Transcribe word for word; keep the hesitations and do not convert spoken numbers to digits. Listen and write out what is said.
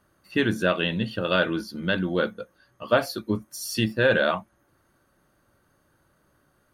Tirza-inek ɣer uzemmal web ɣas ur tettet ara.